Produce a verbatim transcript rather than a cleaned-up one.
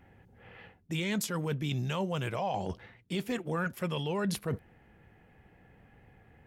The answer would be no one at all if it weren't for the Lord's protection.